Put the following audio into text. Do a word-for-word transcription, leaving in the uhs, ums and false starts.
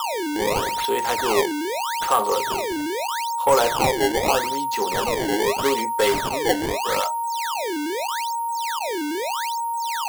所以他就创作了这个。后来好国文化二零一九年的又与北京的这个